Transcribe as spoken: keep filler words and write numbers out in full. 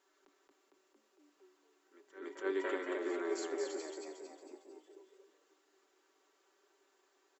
Металлика, медленная смерть.